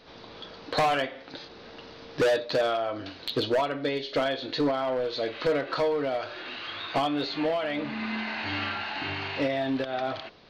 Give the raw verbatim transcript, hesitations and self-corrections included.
product that um, is water-based, dries in two hours. I put a coat uh, on this morning, and uh,